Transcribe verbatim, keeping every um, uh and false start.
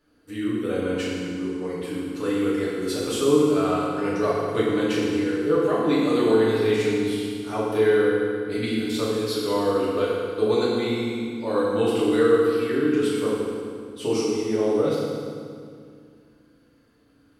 view that I mentioned we were going to play you at the end of this episode. Uh, we're going to drop a quick mention here. There are probably other organizations out there, maybe even some in cigars, but the one that we are most aware of here, just from social media and all the rest,